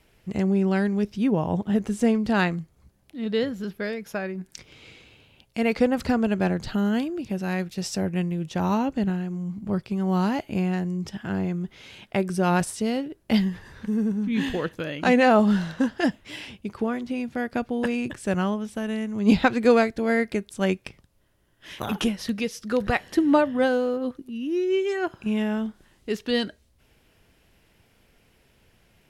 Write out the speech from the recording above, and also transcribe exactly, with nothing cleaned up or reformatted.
and we learn with you all at the same time. It is. It's very exciting. And it couldn't have come at a better time because I've just started a new job and I'm working a lot and I'm exhausted. You poor thing. I know. You quarantine for a couple weeks and all of a sudden when you have to go back to work, it's like, I guess who gets to go back tomorrow? Yeah. Yeah. It's been